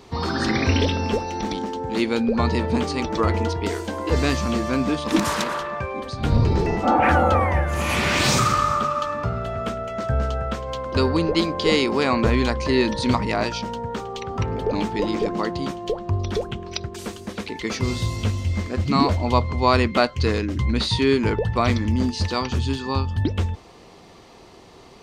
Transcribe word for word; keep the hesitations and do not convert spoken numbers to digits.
Là, il va demander vingt-cinq pour la King Spear. Eh ben, j'en ai vingt-deux sur vingt-cinq. Oups. The Winding Key. Ouais, on a eu la clé du mariage. Maintenant, on peut leave la party. Quelque chose. Maintenant, on va pouvoir aller battre euh, monsieur le Prime Minister. Je vais juste voir.